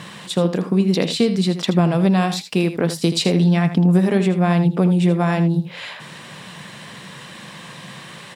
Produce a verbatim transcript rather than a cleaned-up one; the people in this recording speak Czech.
začalo trochu víc řešit, že třeba novinářky prostě čelí nějakému vyhrožování, ponižování.